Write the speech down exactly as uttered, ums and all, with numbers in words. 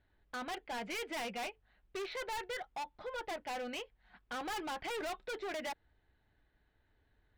আমার কাজের জায়গায় পেশাদারদের অক্ষমতার কারণে আমার মাথায় রক্ত চড়ে যায়।